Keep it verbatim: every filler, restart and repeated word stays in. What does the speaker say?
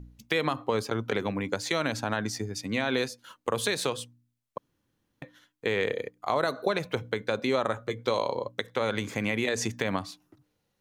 temas, puede ser telecomunicaciones, análisis de señales, procesos. Eh, ahora, ¿cuál es tu expectativa respecto, respecto a la ingeniería de sistemas?